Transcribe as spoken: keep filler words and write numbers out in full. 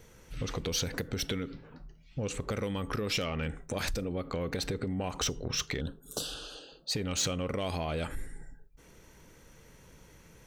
Olisiko tuossa ehkä pystynyt, olisi vaikka Roman Grosjeanin vaihtanut vaikka oikeasti jokin maksukuskiin. Siinä olisi saanut rahaa ja